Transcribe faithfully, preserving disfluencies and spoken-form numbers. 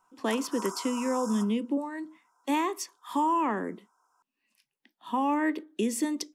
place with a two-year-old and a newborn, that's hard. Hard isn't